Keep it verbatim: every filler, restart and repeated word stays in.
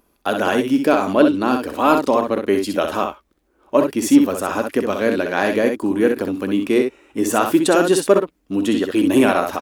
ادائیگی کا عمل ناگوار طور پر پیچیدہ تھا اور کسی وضاحت کے بغیر لگائے گئے کورئیر کمپنی کے اضافی چارجز پر مجھے یقین نہیں آ رہا تھا۔